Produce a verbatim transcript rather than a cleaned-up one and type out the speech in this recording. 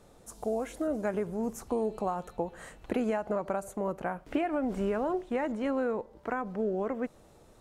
Роскошную голливудскую укладку. Приятного просмотра! Первым делом я делаю пробор.